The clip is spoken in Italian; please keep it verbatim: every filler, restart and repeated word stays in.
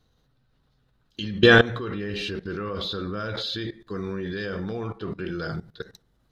Il bianco riesce però a salvarsi con un'idea molto brillante.